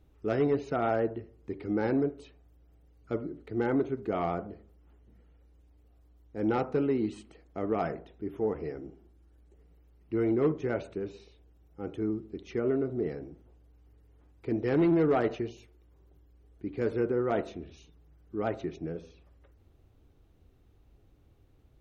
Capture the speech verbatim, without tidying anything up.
laying aside the commandment of commandment of God, and not the least a right before him, doing no justice unto the children of men, condemning the righteous because of their righteousness, righteousness,